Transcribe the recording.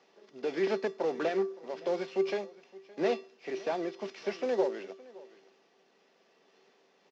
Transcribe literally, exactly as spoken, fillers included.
да виждате проблем в този случай? Не, Християн Мицковски също не го вижда.